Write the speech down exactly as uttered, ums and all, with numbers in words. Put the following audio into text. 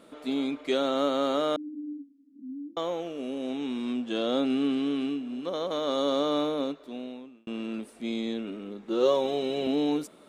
جنات الفردوس